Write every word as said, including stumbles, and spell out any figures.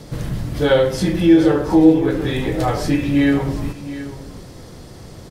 The C P Us are cooled with the uh, C P U